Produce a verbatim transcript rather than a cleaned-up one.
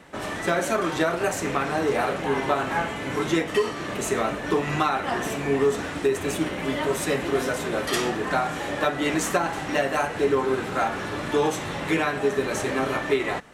Se va a desarrollar la Semana de Arte Urbana, un proyecto que se va a tomar los muros de este circuito centro de la ciudad de Bogotá. También está la Edad del Oro del Rap, dos grandes de la escena rapera.